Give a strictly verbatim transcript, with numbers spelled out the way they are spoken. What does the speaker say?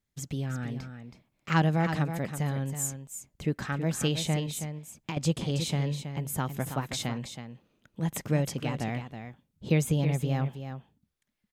beyond, beyond. Out of our, out comfort, of our comfort zones, zones, through conversations, conversations education, education, and self-reflection. And self-reflection. Let's grow, Let's together. grow together. Here's the Here's interview. The interview.